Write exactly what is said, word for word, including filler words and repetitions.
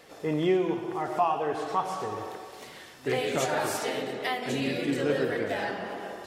In you our fathers trusted. They trusted, and you delivered them.